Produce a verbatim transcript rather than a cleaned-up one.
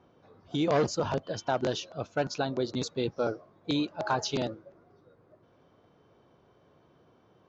He also helped establish a French-language newspaper, "E Acadien".